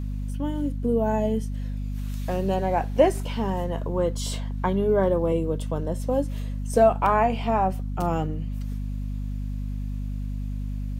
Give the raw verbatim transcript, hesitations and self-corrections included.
smiling with blue eyes. And then I got this Ken, which I knew right away which one this was. So I have um